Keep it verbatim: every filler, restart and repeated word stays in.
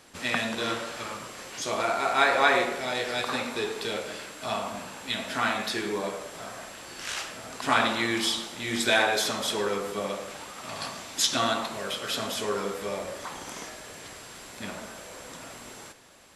And uh, uh, so I, I, I, I think that uh, um, you know, trying to uh, uh, trying to use use that as some sort of uh, uh, stunt or, or some sort of uh, you know